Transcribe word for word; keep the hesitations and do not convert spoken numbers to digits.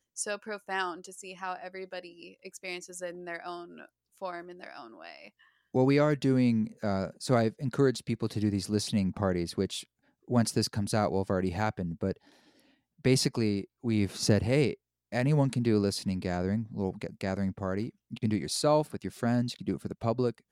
so profound to see how everybody experiences it in their own form, in their own way. Well, we are doing, uh, so I've encouraged people to do these listening parties, which once this comes out will have already happened. But basically, we've said, hey, anyone can do a listening gathering, a little gathering party. You can do it yourself with your friends. You can do it for the public.